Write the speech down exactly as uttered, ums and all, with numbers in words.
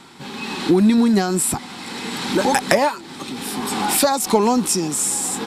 Onimu nyansa. Eh, First Corinthians